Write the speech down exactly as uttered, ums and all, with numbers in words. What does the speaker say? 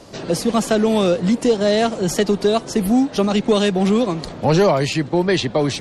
Sur un salon littéraire, cet auteur, c'est vous, Jean-Marie Poiret, bonjour. Bonjour, je suis paumé, je sais pas où je suis.